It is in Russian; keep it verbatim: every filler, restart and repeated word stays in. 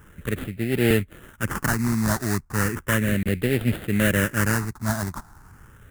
процедуру отстранения от исполняемой должности мэра Разикна Александра.